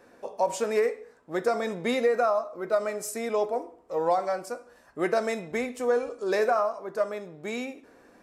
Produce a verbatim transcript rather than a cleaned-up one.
Option A vitamin B లేదా vitamin C లోపం, wrong answer. Vitamin B twelve లేదా vitamin B